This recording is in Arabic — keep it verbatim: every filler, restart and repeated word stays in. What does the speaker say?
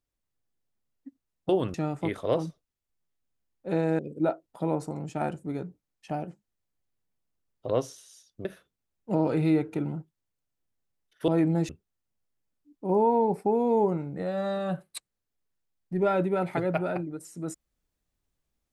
كون. مش ايه هفكر خلاص. خالص. أه لا خلاص انا مش عارف بجد. مش عارف. خلاص مف. اه ايه هي الكلمة؟ فون. طيب ماشي. اوه فون، ياه. دي بقى دي بقى الحاجات بقى اللي بس بس